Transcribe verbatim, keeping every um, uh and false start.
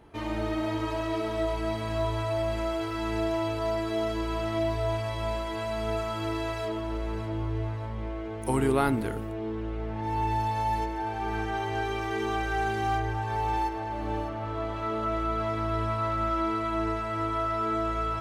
Oleolander.